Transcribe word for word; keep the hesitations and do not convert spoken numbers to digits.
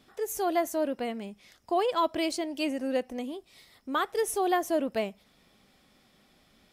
मात्र सोलह सौ रुपये में, कोई ऑपरेशन की ज़रूरत नहीं, मात्र सोलह सौ रुपये।